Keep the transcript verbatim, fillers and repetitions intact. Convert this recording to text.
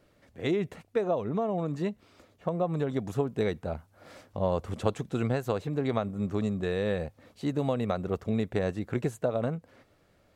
매일 택배가 얼마나 오는지 현관문 열기 무서울 때가 있다. 어, 저축도 좀 해서 힘들게 만든 돈인데 시드머니 만들어 독립해야지. 그렇게 쓰다가는